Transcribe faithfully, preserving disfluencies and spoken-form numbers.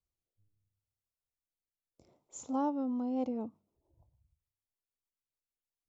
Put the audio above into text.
слава мэрил